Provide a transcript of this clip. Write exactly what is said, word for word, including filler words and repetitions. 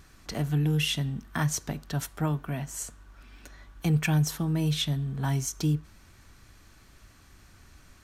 evolution aspect of progress. In transformation lies deep